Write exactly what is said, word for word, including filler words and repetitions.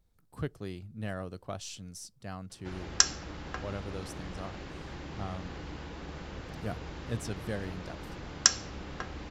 quickly narrow the questions down to whatever those things are. Um, yeah, it's a very in-depth